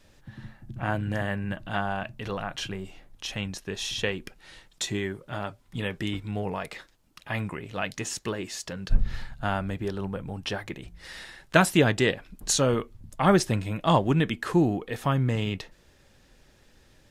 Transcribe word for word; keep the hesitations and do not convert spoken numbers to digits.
and then uh, it'll actually change this shape to uh, you know, be more like angry, like displaced, and uh, maybe a little bit more jaggedy. That's the idea. So I was thinking, oh, wouldn't it be cool if I made